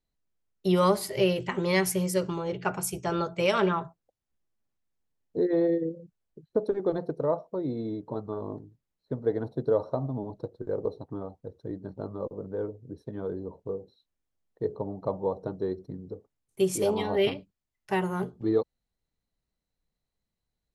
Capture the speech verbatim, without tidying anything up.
¿Y vos eh, también haces eso como de ir capacitándote o no? Eh, yo estoy con este trabajo y cuando, siempre que no estoy trabajando, me gusta estudiar cosas nuevas. Estoy intentando aprender diseño de videojuegos, que es como un campo bastante distinto y Diseño además bastante de, perdón. video.